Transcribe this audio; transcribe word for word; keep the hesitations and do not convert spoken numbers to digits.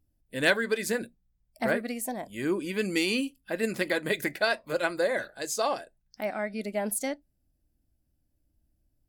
And everybody's in it. Everybody's right? in it. You, even me. I didn't think I'd make the cut, but I'm there. I saw it. I argued against it.